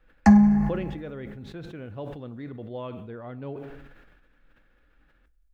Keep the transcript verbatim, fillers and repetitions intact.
Putting together a consistent and helpful and readable blog, there are no